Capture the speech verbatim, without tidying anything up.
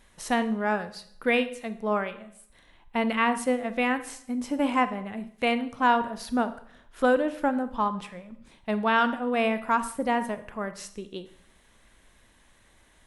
The sun rose, great and glorious, and as it advanced into the heaven, a thin cloud of smoke floated from the palm tree and wound away across the desert towards the east.